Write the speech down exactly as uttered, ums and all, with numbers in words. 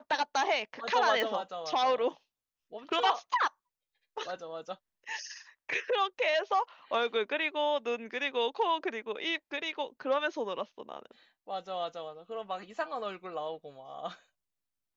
왔다 갔다 해. 그 맞아, 칸 맞아, 안에서 맞아, 맞아. 좌우로. 멈춰. 그러다 스탑! 맞아, 맞아. 그렇게 해서 얼굴 그리고 눈 그리고 코 그리고 입 그리고 그러면서 놀았어 나는. 맞아, 맞아, 맞아. 그럼 막 이상한 얼굴 나오고 막.